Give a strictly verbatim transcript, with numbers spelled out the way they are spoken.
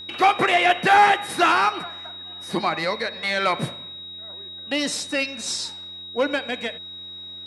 Go play your third song. Somebody will get nailed up. These things will make me get